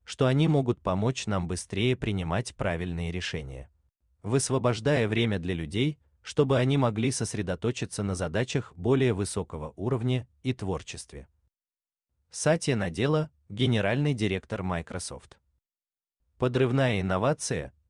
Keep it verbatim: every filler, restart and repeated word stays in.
что они могут помочь нам быстрее принимать правильные решения, высвобождая время для людей, чтобы они могли сосредоточиться на задачах более высокого уровня и творчестве. Сатья Наделла, генеральный директор Microsoft. Подрывная инновация